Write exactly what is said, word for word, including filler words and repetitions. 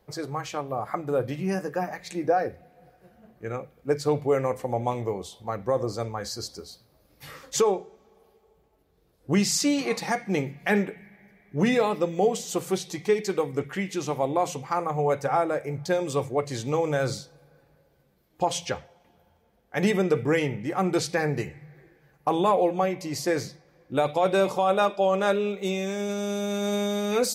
says, MashaAllah, alhamdulillah, did you hear the guy actually died? You know, let's hope we're not from among those, my brothers and my sisters. So, we see it happening, and we are the most sophisticated of the creatures of Allah subhanahu wa ta'ala in terms of what is known as posture. And even the brain, the understanding. Allah Almighty says, لَقَدْ خَلَقْنَا الْإِنسَانَ